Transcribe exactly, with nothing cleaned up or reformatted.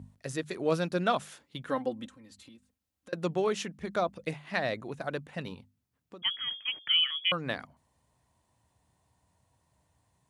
As if it wasn't enough, he grumbled between his teeth, that the boy should pick up a hag without a penny. But for now.